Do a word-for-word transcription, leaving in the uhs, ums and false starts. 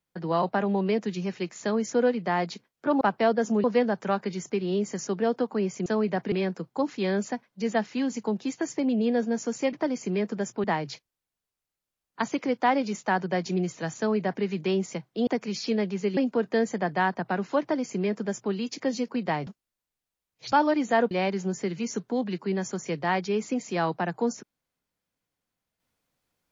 gradual para um momento de reflexão e sororidade, promove o papel das mulheres, promovendo a troca de experiências sobre autoconhecimento e aprendimento, confiança, desafios e conquistas femininas na sociedade e fortalecimento das políticas. A secretária de Estado da Administração e da Previdência, Inta Cristina Guizelli, a importância da data para o fortalecimento das políticas de equidade. Valorizar as mulheres no serviço público e na sociedade é essencial para construir